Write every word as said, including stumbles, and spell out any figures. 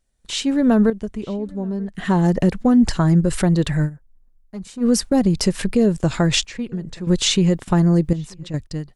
She remembered that the old woman had at one time befriended her, and she was ready to forgive the harsh treatment to which she had finally been subjected.